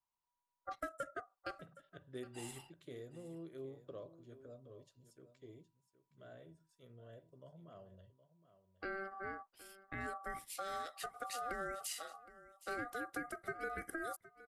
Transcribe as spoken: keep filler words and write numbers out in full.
De- Desde pequeno eu troco o dia pela noite, não sei o quê. Mas, assim, não é tão normal, né?